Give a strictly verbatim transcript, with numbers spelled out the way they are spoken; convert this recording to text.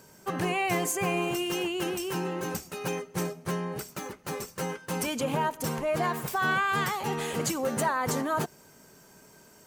Busy. Did you have to pay that fine that you were dodging off?